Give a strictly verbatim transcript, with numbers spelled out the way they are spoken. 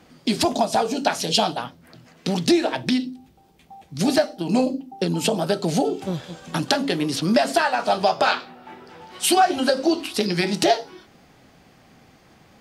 Il faut qu'on s'ajoute à ces gens-là pour dire à Bill, vous êtes nous et nous sommes avec vous mmh. en tant que ministre. Mais ça, là, ça ne va pas. Soit il nous écoute, c'est une vérité,